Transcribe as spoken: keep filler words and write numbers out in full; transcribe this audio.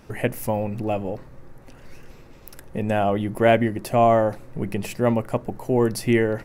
headphone level. And now you grab your guitar, we can strum a couple chords here,